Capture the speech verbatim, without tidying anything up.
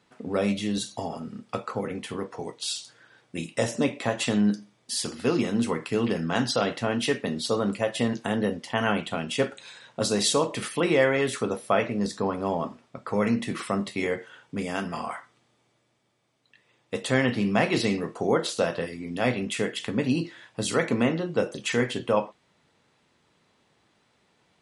rages on. According to reports, the ethnic Kachin civilians were killed in Mansai Township, in southern Kachin, and in Tanai Township as they sought to flee areas where the fighting is going on, according to Frontier Myanmar. Eternity magazine reports that a Uniting Church committee has recommended that the church adopt